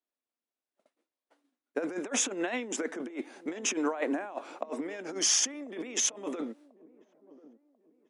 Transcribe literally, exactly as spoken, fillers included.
There's some names that could be mentioned right now of men who seem to be some of the